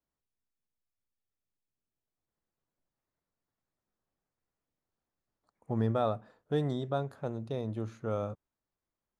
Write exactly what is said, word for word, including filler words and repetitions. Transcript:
我明白了。所以你一般看的电影就是。